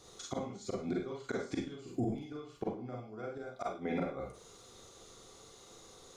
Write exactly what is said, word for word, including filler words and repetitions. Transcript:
Constan de dos castillos unidos por una muralla almenada.